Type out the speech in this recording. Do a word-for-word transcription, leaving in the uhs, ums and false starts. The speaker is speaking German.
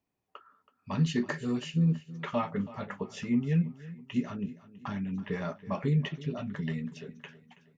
Manche Kirchen tragen Patrozinien, die an einen der Marientitel angelehnt sind.